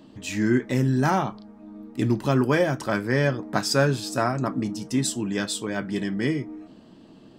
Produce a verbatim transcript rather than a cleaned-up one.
Dieu est là. Et nous prenons à travers le passage ça, nous avons médité sur l'Ia Soya bien-aimé.